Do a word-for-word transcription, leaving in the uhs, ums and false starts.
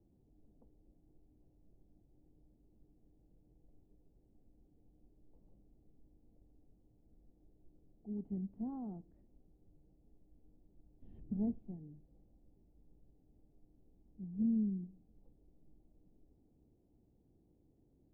Guten Tag. Sprechen. Sie.